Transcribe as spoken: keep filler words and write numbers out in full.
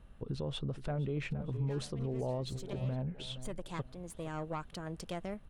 is also the foundation of most of the laws of good manners. Said the captain as they all walked on together.